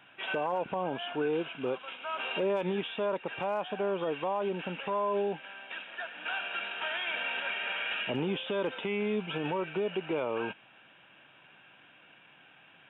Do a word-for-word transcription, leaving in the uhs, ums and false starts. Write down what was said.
It's the all-phone switch, but yeah, new set of capacitors, a volume control, a new set of tubes, and we're good to go.